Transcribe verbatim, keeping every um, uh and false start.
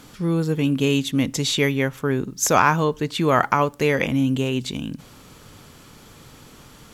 rules of engagement to share your fruit. So I hope that you are out there and engaging.